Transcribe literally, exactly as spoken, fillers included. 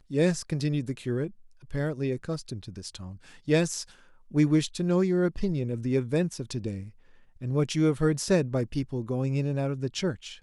Yes, continued the curate, apparently accustomed to this tone. Yes, we wish to know your opinion of the events of today, and what you have heard said by people going in and out of the church.